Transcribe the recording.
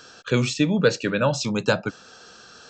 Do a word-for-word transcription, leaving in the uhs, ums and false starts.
Réjouissez-vous parce que maintenant, si vous mettez un peu